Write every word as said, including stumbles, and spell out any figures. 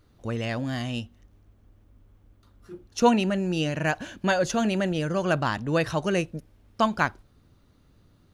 ไว้แล้วไงช่วงนี้มันมีระมาช่วงนี้มันมีโรคระบาดด้วยเขาก็เลยต้องกัก